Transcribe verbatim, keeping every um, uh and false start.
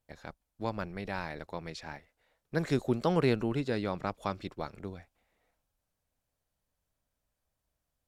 นะครับว่ามันไม่ได้แล้วก็ไม่ใช่นั่นคือคุณต้องเรียนรู้ที่จะยอมรับความผิดหวังด้วย